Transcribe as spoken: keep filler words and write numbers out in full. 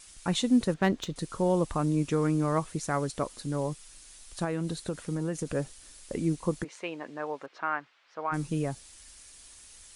I shouldn't have ventured to call upon you during your office hours, Doctor North, but I understood from Elizabeth that you could be seen at no other time, so I'm here.